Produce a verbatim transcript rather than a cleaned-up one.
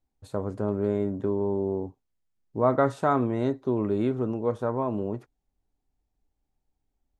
Gostava também do o agachamento livre, eu não gostava muito.